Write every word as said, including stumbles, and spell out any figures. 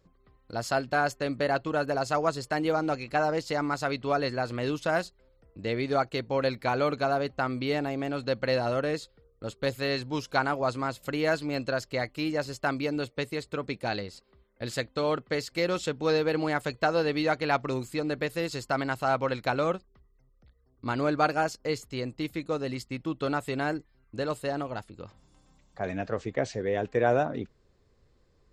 Las altas temperaturas de las aguas están llevando a que cada vez sean más habituales las medusas, debido a que por el calor cada vez también hay menos depredadores. Los peces buscan aguas más frías, mientras que aquí ya se están viendo especies tropicales. El sector pesquero se puede ver muy afectado debido a que la producción de peces está amenazada por el calor. Manuel Vargas es científico del Instituto Nacional del Oceanográfico. La cadena trófica se ve alterada y